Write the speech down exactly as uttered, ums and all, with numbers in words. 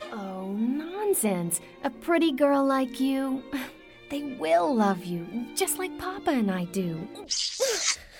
Oh, nonsense. A pretty girl like you. They will love you, just like Papa and I do.